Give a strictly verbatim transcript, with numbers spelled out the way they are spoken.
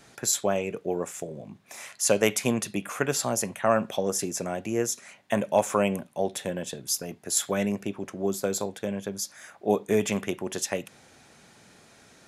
persuade, or reform. So they tend to be criticizing current policies and ideas and offering alternatives. They're persuading people towards those alternatives or urging people to take